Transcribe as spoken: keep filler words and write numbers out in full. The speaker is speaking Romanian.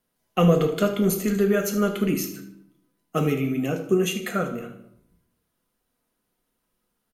Am adoptat un stil de viață naturist. Am eliminat până și carnea.